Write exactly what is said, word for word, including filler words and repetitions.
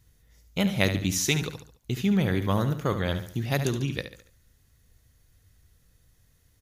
and had to be single. If you married while in the program, you had to leave it.